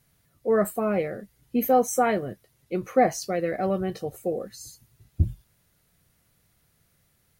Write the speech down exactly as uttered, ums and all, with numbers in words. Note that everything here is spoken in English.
or a fire, he fell silent, impressed by their elemental force.